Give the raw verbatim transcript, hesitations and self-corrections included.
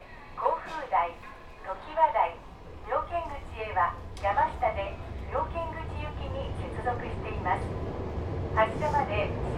甲府台、常盤台、妙見口へは山下で妙見口行きに接続しています。発車まで